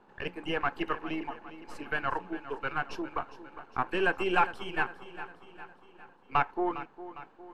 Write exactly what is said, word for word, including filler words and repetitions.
Erik Diema, Kipar Plimo, Silvano Rocundo, Bernard Ciumba, Abdella Di Lachina, Macon,